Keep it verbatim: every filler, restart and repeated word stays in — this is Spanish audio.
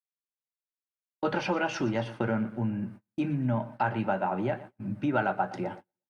Otras obras suyas fueron un "Himno a Rivadavia", "Viva la Patria!